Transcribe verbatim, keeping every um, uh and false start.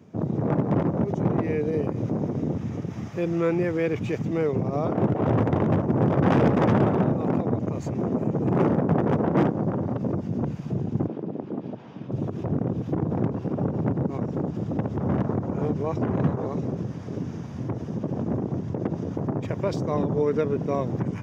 Bu cür yeri erməniyə verib getmək olar. Ata batasından Bax, bax, bax. Kəpəs dağı boyda bir dağdır.